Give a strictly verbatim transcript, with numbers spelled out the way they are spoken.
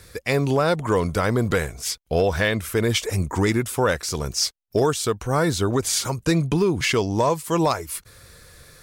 and lab-grown diamond bands, all hand-finished and graded for excellence. Or surprise her with something blue she'll love for life.